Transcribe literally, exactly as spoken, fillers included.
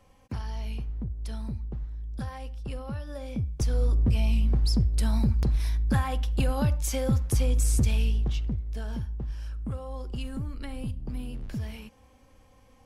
I don't like your little games, don't like your tilted stage, the role you made me play.